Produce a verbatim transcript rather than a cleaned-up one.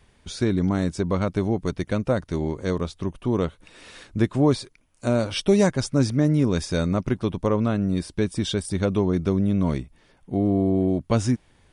Селі мається багаты вопыт і кантакты ў еўраструктурах. Дык вось, што якасна змянілася, напрыклад, у параўнанні з пяці-шасцігадовай даўніной у пазы...